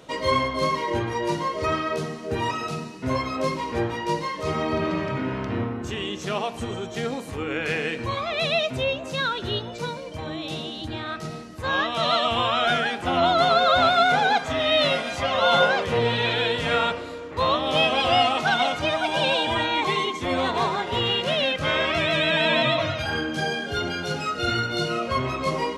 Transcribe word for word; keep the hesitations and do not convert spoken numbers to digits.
今宵自九岁，哎，今宵应重对呀，在在今宵夜呀，共饮酒一杯，酒一杯。